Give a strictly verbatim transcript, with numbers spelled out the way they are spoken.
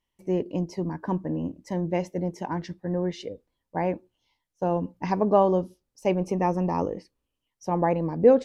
it into my company, to invest it into entrepreneurship, right? So I have a goal of saving ten thousand dollars. So I'm writing my bill